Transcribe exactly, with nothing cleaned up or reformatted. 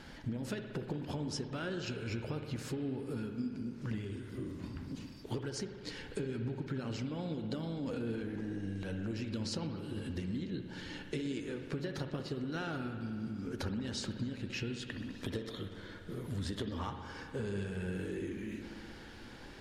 Mais en fait, pour comprendre ces pages, je crois qu'il faut euh, les euh, replacer euh, beaucoup plus largement dans euh, la logique d'ensemble d'Émile, et euh, peut-être à partir de là euh, être amené à soutenir quelque chose qui peut-être euh, vous étonnera. Euh,